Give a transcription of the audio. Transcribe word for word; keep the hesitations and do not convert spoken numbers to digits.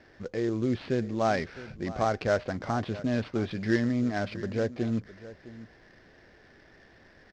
A Lucid Life, the podcast on consciousness, lucid dreaming, astral projecting,